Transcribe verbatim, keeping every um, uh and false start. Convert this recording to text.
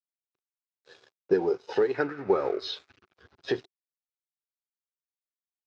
There were three hundred wells, fifty